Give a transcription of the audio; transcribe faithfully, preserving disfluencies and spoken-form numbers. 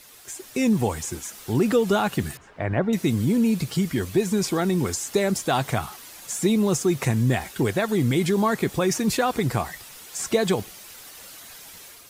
invoices, legal documents, and everything you need to keep your business running with Stamps dot com. Seamlessly connect with every major marketplace and shopping cart. Schedule